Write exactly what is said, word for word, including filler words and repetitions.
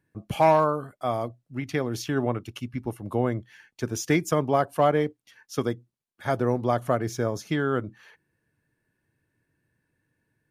Par uh, retailers here wanted to keep people from going to the States on Black Friday, so they had their own Black Friday sales here. And